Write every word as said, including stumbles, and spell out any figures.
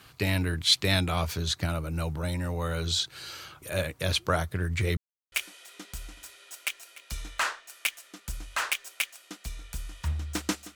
standard standoff is kind of a no-brainer, whereas uh, S-bracket or J.